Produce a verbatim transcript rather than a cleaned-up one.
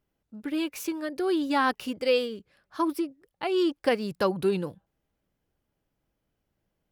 ꯕ꯭ꯔꯦꯛꯁꯤꯡ ꯑꯗꯨ ꯌꯥꯈꯤꯗ꯭ꯔꯦ꯫ ꯍꯧꯖꯤꯛ ꯑꯩ ꯀꯔꯤ ꯇꯧꯗꯣꯏꯅꯣ?